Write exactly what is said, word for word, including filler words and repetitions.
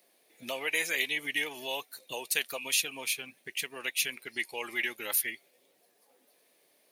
Nowadays, any video work outside commercial motion picture production could be called videography.